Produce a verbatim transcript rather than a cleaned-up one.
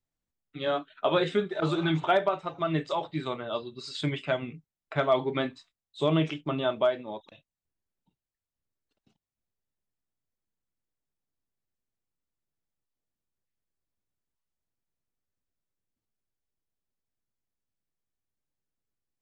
Ja, aber ich finde, also in einem Freibad hat man jetzt auch die Sonne. Also das ist für mich kein, kein Argument. Sonne kriegt man ja an beiden Orten.